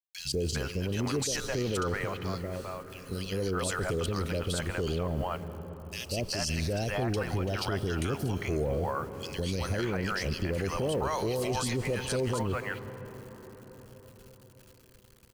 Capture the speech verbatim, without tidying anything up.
business. business. And when, and when we did that survey I was talking about in the earlier episode, I think it was back in episode one, that's, that's exactly, exactly what directors are looking for when they're hiring entry-level pros. Or if you just have pros on your